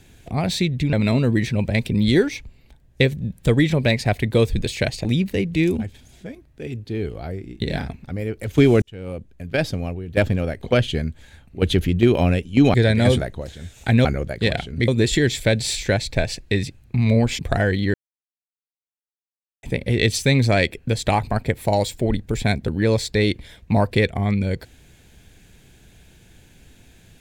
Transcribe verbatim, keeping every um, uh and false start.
honestly do not own a regional bank in years. If the regional banks have to go through the stress test, I believe they do. I think they do. I yeah. yeah. I mean, if we were to invest in one, we would definitely know that question. Which, if you do own it, you want to I know, answer that question. I know. I know that yeah, question. Because this year's Fed stress test is more prior year. I think it's things like the stock market falls forty percent, the real estate market on the